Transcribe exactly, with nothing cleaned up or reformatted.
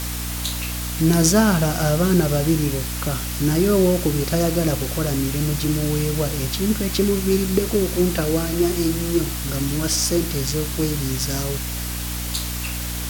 Nazaala abaana babiri bokka naye owookubiri tayagala kukola mirimu gimuweebwa ekintu ekimuviiriddeko okuntawaanya ennyo nga muwa ssente ez'okwebizaawo.